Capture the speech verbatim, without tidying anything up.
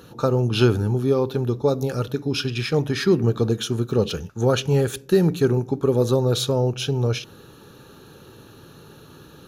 karą grzywny. Mówi o tym dokładnie artykuł sześćdziesiąty siódmy Kodeksu Wykroczeń. Właśnie w tym kierunku prowadzone są czynności